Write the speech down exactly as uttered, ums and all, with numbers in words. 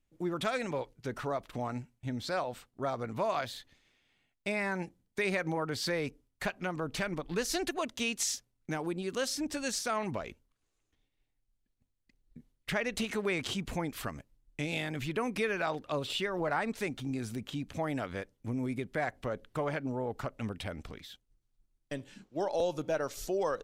we were talking about the corrupt one himself, Robin Vos, and they had more to say, cut number ten. But listen to what Gaetz, now when you listen to this soundbite, try to take away a key point from it. And if you don't get it, I'll, I'll share what I'm thinking is the key point of it when we get back. But go ahead and roll cut number ten, please. And we're all the better for